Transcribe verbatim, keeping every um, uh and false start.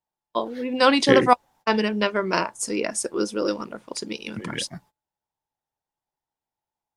Well, we've known each other for a long time and have never met. So yes, it was really wonderful to meet you in person.